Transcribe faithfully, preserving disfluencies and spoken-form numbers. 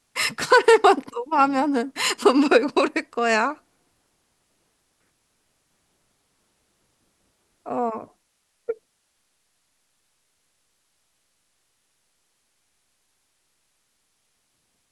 카레만 또 하면은 넌 뭘 고를 거야? 어,